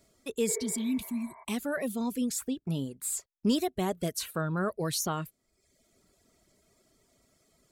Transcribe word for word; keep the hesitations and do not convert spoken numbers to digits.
is designed for your ever-evolving sleep needs. Need a bed that's firmer or soft?